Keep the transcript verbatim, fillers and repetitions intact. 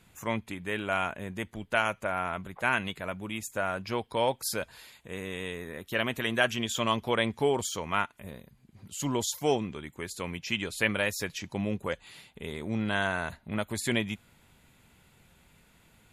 confronti della eh, deputata britannica, laburista Jo Cox. Eh, chiaramente le indagini sono ancora in corso, ma eh, sullo sfondo di questo omicidio sembra esserci comunque eh, una, una questione di